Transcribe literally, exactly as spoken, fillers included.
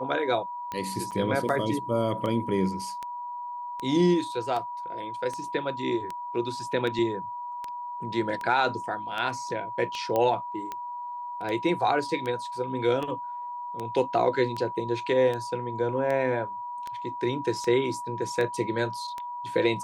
mais legal. Aí sistema, sistema você é parte faz para empresas. Isso, exato. A gente faz sistema de... Produz sistema de, de mercado, farmácia, pet shop. Aí tem vários segmentos que, se eu não me engano, um total que a gente atende, acho que é, se eu não me engano, é acho que trinta e seis, trinta e sete segmentos diferentes